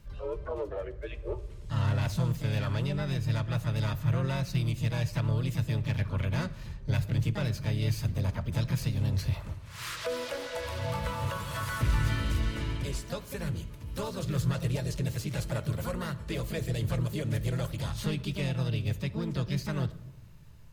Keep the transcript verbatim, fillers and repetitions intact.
A las once de la mañana, desde la Plaza de la Farola, se iniciará esta movilización que recorrerá las principales calles de la capital castellonense. Stock Ceramic. Todos los materiales que necesitas para tu reforma te ofrece la información meteorológica. Soy Quique Rodríguez. Te cuento que esta noche...